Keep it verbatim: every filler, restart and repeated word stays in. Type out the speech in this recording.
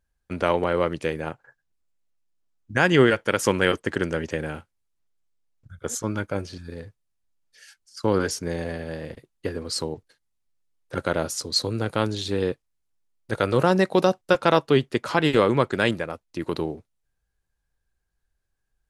なんだお前はみたいな。何をやったらそんな寄ってくるんだみたいな。なんかそんな感じで。そうですね。いやでもそう。だからそう、そんな感じで。だから野良猫だったからといって狩りはうまくないんだなっていうことを